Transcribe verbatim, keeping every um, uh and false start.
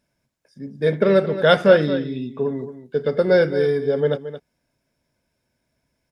De entran a tu casa y con, te tratan de, de, de amenazar.